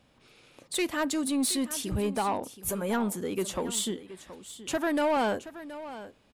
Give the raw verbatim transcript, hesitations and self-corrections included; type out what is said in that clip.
所以他究竟是体会到怎么样子的一个仇视 ？Trevor Noah